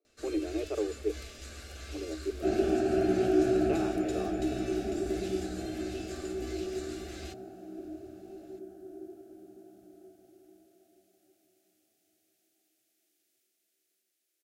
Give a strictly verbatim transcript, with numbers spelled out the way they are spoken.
Mun nimi on Esa Ruutti. Mun nimi on Kymmenen. Tänään meillä on